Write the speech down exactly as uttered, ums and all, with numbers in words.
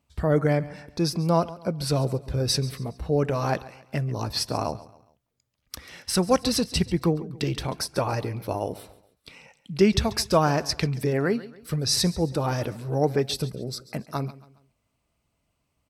program does not absolve a person from a poor diet and lifestyle. So what does a typical detox diet involve? Detox diets can vary from a simple diet of raw vegetables and un-